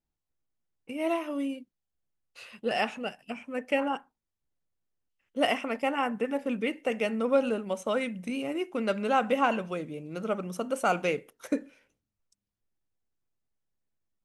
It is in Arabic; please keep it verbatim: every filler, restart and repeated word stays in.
يا لهوي. لا احنا احنا كان لا احنا كان عندنا في البيت تجنبا للمصايب دي، يعني كنا بنلعب بيها على الابواب، يعني نضرب المسدس على الباب.